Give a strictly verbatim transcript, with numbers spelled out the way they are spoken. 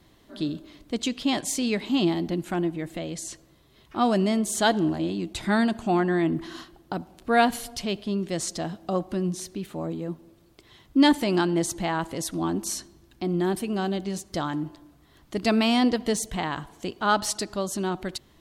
that you can't see your hand in front of your face. Oh, and then suddenly you turn a corner and a breathtaking vista opens before you. Nothing on this path is once, and nothing on it is done. The demand of this path, the obstacles and opportunities,